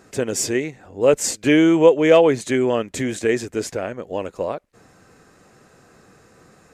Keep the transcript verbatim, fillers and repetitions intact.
Tennessee. Let's do what we always do on Tuesdays at this time at one o'clock.